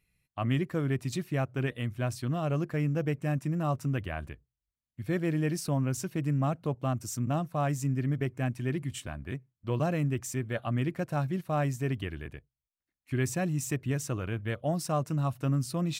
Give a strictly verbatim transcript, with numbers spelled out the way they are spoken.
Amerika üretici fiyatları enflasyonu Aralık ayında beklentinin altında geldi. Ü F verileri sonrası Fed'in Mart toplantısından faiz indirimi beklentileri güçlendi, dolar endeksi ve Amerika tahvil faizleri geriledi. Küresel hisse piyasaları ve ons altın haftanın son işlemi